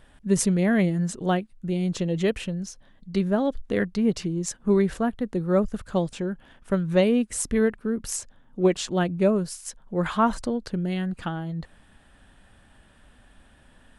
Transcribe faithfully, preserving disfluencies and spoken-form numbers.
The Sumerians, like the ancient Egyptians, developed their deities who reflected the growth of culture from vague spirit groups which, like ghosts, were hostile to mankind.